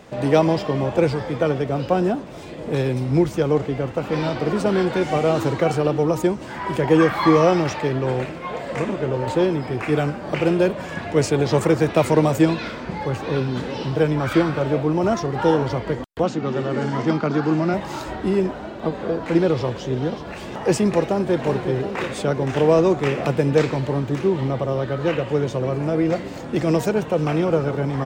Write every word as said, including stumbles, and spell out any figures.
digamos, como tres hospitales de campaña, en Murcia, Lorca y Cartagena, precisamente para acercarse a la población y que aquellos ciudadanos que lo, bueno, que lo deseen y que quieran aprender, pues se les ofrece esta formación pues, en, en reanimación cardiopulmonar, sobre todo los aspectos básicos de la reanimación cardiopulmonar y en primeros auxilios. Es importante porque se ha comprobado que atender con prontitud una parada cardíaca puede salvar una vida y conocer estas maniobras de reanimación